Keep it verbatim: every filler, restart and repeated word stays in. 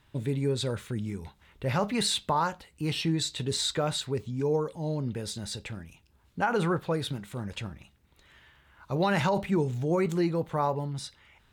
videos are for you, to help you spot issues to discuss with your own business attorney, not as a replacement for an attorney. I want to help you avoid legal problems